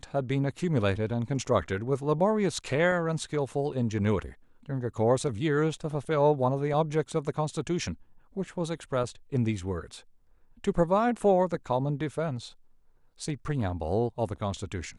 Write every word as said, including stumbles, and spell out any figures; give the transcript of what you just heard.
had been accumulated and constructed with laborious care and skillful ingenuity during a course of years to fulfill one of the objects of the Constitution, which was expressed in these words: to provide for the common defense. See Preamble of the Constitution.